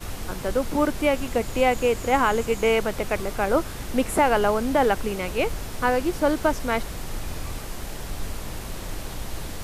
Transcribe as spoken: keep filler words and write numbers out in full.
ಅಂಥದ್ದು ಪೂರ್ತಿಯಾಗಿ ಗಟ್ಟಿಯಾಗಿ ಇದ್ದರೆ ಆಲೂಗೆಡ್ಡೆ ಮತ್ತು ಕಡಲೆಕಾಳು ಮಿಕ್ಸ್ ಆಗಲ್ಲ, ಒಂದಲ್ಲ ಕ್ಲೀನಾಗಿ. ಹಾಗಾಗಿ ಸ್ವಲ್ಪ ಸ್ಮ್ಯಾಶ್